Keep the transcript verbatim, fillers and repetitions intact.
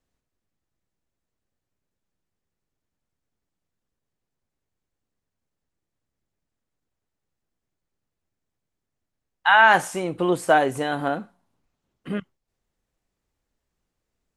Ah, sim, plus size, aham.